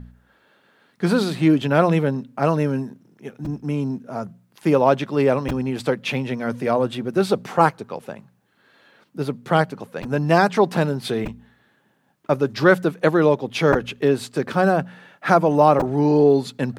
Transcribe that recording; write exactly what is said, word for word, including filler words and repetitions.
Because this is huge, and I don't even, I don't even mean uh, theologically, I don't mean we need to start changing our theology, but this is a practical thing. This is a practical thing. The natural tendency of the drift of every local church is to kind of have a lot of rules and